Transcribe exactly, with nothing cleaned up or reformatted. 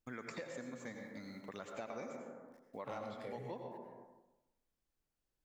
lo que hacemos en, en- por las tardes, Ah, guardamos ok. un poco